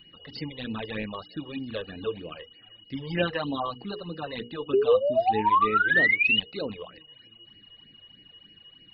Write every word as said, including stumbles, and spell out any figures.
ကချင်ပြည်နယ်မိုင်ဂျာရီမှာစုဝေးညီလာခံလုပ်နေပါတယ်။ဒီညီလာခံမှာကုလသမဂ္ဂနဲ့တရုတ်ဘက်ကကိုယ်စားလှယ်တွေလည်းလေ့လာသူဖြစ်နေတယောက်နေပါတယ်။